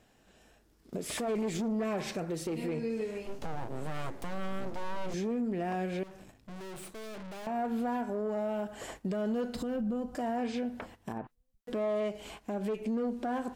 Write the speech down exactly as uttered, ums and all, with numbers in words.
Ça et les jumelages quand c'est fait. Oui, oui, oui. Pour vingt ans de jumelage, le frère bavarois dans notre bocage, à paix avec nos partenaires.